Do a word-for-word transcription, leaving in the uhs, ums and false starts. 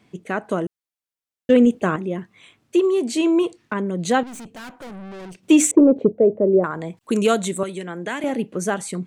dedicato al in Italia. Timmy e Jimmy hanno già visitato moltissime città italiane, quindi oggi vogliono andare a riposarsi un